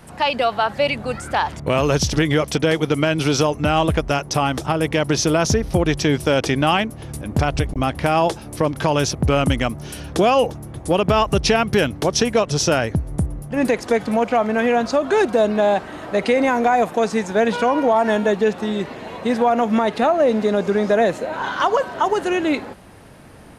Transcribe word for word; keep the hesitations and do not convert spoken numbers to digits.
It's kind of a very good start. Well, let's bring you up to date with the men's result now. Look at that time. Haile Gebrselassie, forty-two thirty-nine, and Patrick Makau from Collis Birmingham. Well, what about the champion? What's he got to say? Didn't expect Motra Amino here and so good. And uh, the Kenyan guy, of course, he's a very strong one, and uh, just he, he's one of my challenge, you know, during the race. I was, I was really